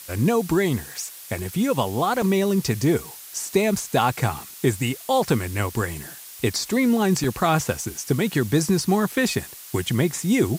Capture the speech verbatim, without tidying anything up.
The no-brainers. And if you have a lot of mailing to do, Stamps dot com is the ultimate no-brainer. It streamlines your processes to make your business more efficient, which makes you